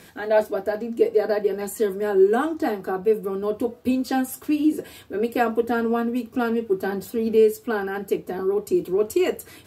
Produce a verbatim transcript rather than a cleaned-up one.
And that's what I did get the other day, and I served me a long time because Bev Brown know to pinch and squeeze. When me can put on one week plan, we put on three days plan and take time rotate, rotate.